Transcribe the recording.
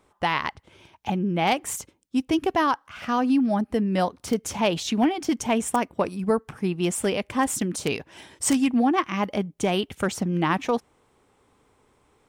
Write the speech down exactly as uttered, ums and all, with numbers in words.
that. And next, you think about how you want the milk to taste. You want it to taste like what you were previously accustomed to. So you'd want to add a date for some natural